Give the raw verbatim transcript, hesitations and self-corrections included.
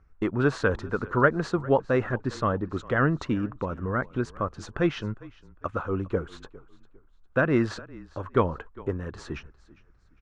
It was asserted that the correctness of what they had decided was guaranteed by the miraculous participation of the Holy Ghost, that is, of God, in their decision.